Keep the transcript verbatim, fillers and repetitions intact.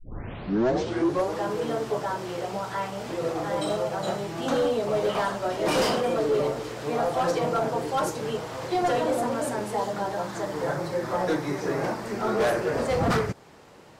काम मिलनको काम लिएर म आएँ अनि तिमी मैले काम गरेँ मैले मेरो फर्स्ट एल्बमको फर्स्ट गीत जहिलेसम्म संसारमा रहन्छ